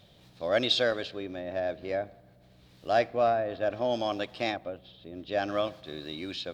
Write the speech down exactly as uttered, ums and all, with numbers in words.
for any service we may have here. Likewise, at home on the campus in general, to the use of